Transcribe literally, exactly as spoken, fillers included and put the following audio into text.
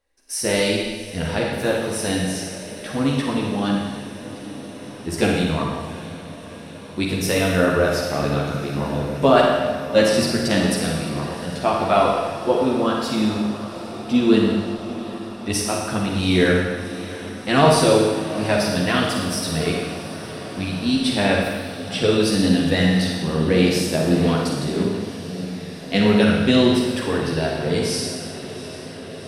say, in a hypothetical sense, twenty twenty-one is going to be normal. We can say under our breaths, probably not going to be normal, but let's just pretend it's going to be normal and talk about what we want to do in this upcoming year. And also, we have some announcements to make. We each have chosen an event or a race that we want to do, and we're going to build towards that race.